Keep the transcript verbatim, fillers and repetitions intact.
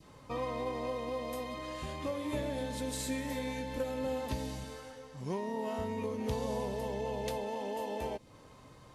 O Yesus ipralah o ang lunod.